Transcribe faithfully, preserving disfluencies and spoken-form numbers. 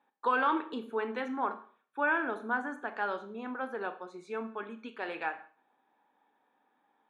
Colom y Fuentes Mohr fueron los más destacados miembros de la oposición política legal.